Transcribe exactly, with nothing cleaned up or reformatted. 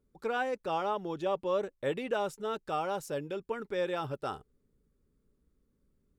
છોકરાએ કાળા મોજા પર એડિડાસનાં કાળા સેન્ડલ પણ પહેર્યાં હતાં.